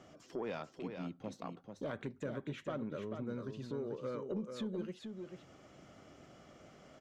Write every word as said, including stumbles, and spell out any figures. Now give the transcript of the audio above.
vorher, vorher die Post ab. Ja, klingt ja, ja wirklich spannend. Also, das sind dann richtig so äh, Umzüge, Umzüge, richtig.